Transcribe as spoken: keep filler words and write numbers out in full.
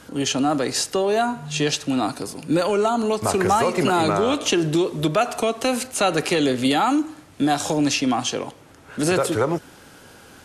ראשונה בהיסטוריה שיש תמונה כזו. מעולם לא צולמה התנהגות של דובת קוטב צד הכלב ים מאחור נשימה שלו. וזה צול...